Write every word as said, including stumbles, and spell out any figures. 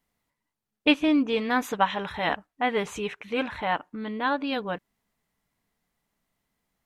I tin d-yennan ṣṣbeḥ lxir, ad as-yefk di lxir, mennaɣ ad yagar.